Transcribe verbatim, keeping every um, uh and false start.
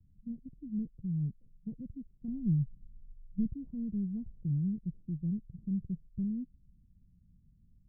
What would he look like? What would he say? Would he hold her roughly if she went to hunt a spinny?